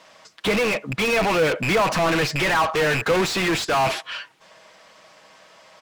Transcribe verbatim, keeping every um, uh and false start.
getting, being able to be autonomous, get out there, go see your stuff,